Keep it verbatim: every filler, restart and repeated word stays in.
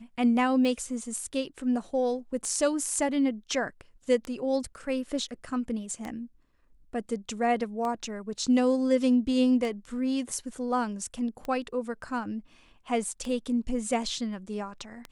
and now makes his escape from the hole with so sudden a jerk that the old crayfish accompanies him. But the dread of water, which no living being that breathes with lungs can quite overcome, has taken possession of the otter,